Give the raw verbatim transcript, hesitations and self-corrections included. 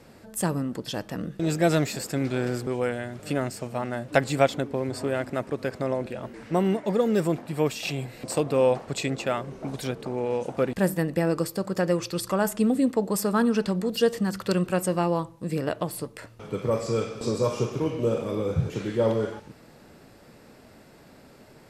całym budżetem. Nie zgadzam się z tym, by były finansowane tak dziwaczne pomysły jak naprotechnologia. Mam ogromne wątpliwości co do pocięcia budżetu Opery. Prezydent Białegostoku Tadeusz Truskolaski mówił po głosowaniu, że to budżet, nad którym pracowało wiele osób. Te prace są zawsze trudne, ale przebiegały